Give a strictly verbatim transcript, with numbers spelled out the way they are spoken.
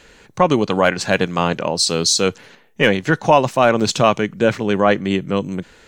probably what the writers had in mind also. So anyway, if you're qualified on this topic, definitely write me at Milton